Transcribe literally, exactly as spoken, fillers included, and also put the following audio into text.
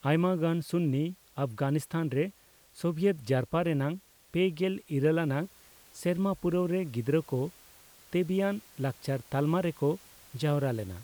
ᱟᱭᱢᱟᱜᱟᱱ ᱥᱩᱱᱱᱤ ᱟᱯᱷᱜᱟᱱᱤᱥᱛᱷᱟᱱ ᱨᱮ ᱥᱳᱵᱷᱤᱭᱮᱛ ᱡᱟᱨᱯᱟ ᱨᱮᱱᱟᱜ ᱯᱮᱜᱮᱞ ᱤᱨᱟᱹᱞ ᱟᱱᱟᱜ ᱥᱮᱨᱢᱟᱯᱩᱨᱟᱹᱣ ᱨᱮ ᱜᱤᱫᱽᱨᱟᱹ ᱠᱚ ᱛᱮᱵᱤᱭᱟᱱ ᱞᱟᱠᱪᱟᱨ ᱛᱟᱞᱢᱟ ᱨᱮᱠᱚ ᱡᱟᱣᱨᱟ ᱞᱮᱱᱟ ᱾